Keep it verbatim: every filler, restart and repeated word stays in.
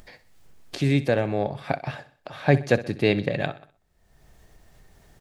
気づいたらもうは入っちゃってて、みたいな。